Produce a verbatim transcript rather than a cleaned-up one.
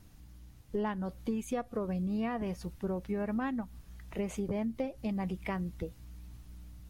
La noticia provenía de su propio hermano, residente en Alicante.